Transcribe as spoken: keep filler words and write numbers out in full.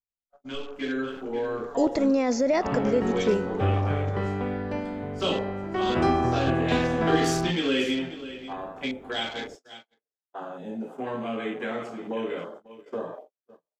Утренняя зарядка для детей. So, um, very stimulating pink graphics uh, in the form of a Downspeed logo.